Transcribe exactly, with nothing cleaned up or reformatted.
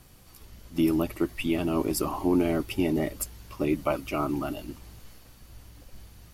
The electric piano is a Hohner pianette played by John Lennon.